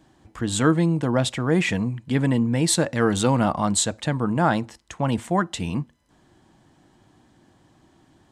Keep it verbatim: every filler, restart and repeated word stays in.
Preserving the Restoration, given in Mesa, Arizona on September ninth, twenty fourteen.